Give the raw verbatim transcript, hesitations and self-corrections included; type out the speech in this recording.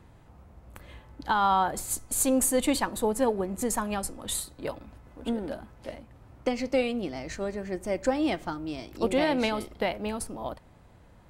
呃心思去想说这个文字上要怎么使用，我觉得、嗯、对。但是对于你来说，就是在专业方面，我觉得没有对没有什么